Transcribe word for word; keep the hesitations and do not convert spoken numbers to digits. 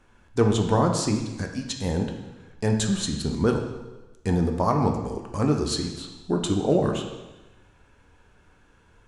There was a broad seat at each end and two seats in the middle, and in the bottom of the boat, under the seats, were two oars.